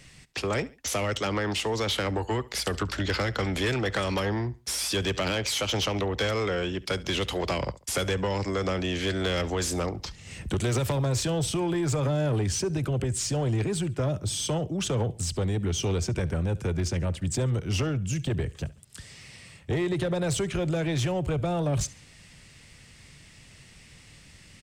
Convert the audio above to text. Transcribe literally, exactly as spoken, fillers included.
plein. Ça va être la même chose à Sherbrooke. C'est un peu plus grand comme ville, mais quand même, s'il y a des parents qui cherchent une chambre d'hôtel, euh, il est peut-être déjà trop tard. Ça déborde là, dans les villes avoisinantes. Toutes les informations sur les horaires, les sites des compétitions et les résultats sont ou seront disponibles sur le site Internet des cinquante-huitièmes Jeux du Québec. Et les cabanes à sucre de la région préparent leur...